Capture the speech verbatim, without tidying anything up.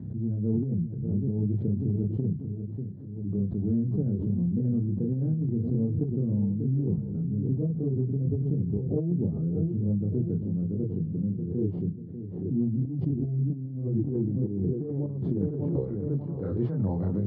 Regina Gaudente, dal dodici al sei per cento. Di conseguenza sono meno gli italiani che se lo aspettano un milione, dal ventiquattro al ventuno per cento, o uguale dal cinquantasette al cinquanta per cento, mentre cresce di dieci punti il numero di quelli che temono sia peggiore, dal diciannove al